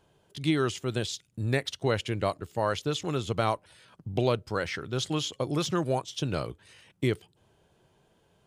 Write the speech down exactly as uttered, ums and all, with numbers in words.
Gears for this next question, Doctor Forrest. This one is about blood pressure. This lis- listener wants to know if